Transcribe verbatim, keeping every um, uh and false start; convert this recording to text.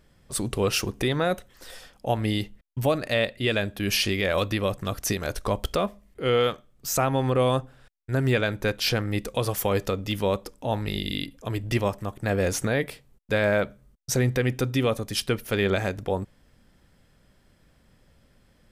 az utolsó témát, ami van-e jelentősége a divatnak címet kapta. Ö, számomra nem jelentett semmit az a fajta divat, ami, amit divatnak neveznek, de szerintem itt a divatot is többfelé lehet bontani.